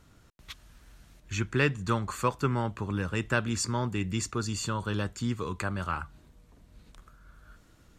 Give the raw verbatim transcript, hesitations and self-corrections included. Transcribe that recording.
Je plaide donc fortement pour le rétablissement des dispositions relatives aux caméras.